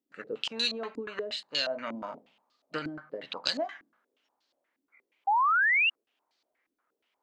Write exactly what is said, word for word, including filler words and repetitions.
けど急に送り出してあの怒鳴ったりとかね。